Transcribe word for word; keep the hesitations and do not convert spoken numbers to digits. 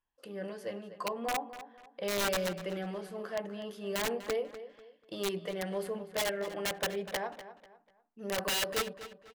que yo no sé ni cómo, eh, teníamos un jardín gigante y teníamos un perro, una perrita. Me acuerdo que